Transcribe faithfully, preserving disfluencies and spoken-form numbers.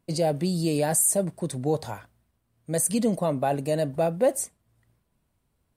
ብዬ ያሰብኩት ቦታ መስጊድ እንኳን ባልገነባበት